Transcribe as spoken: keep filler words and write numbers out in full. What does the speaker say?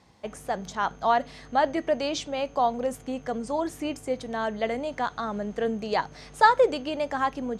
समझा और मध्य प्रदेश में कांग्रेस की कमजोर सीट से चुनाव लड़ने का आमंत्रण दिया। साथ ही दिग्गी ने कहा कि मुझे